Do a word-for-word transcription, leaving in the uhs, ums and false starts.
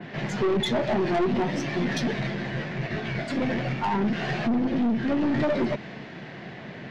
screenshot and write that screenshot. So um, we implemented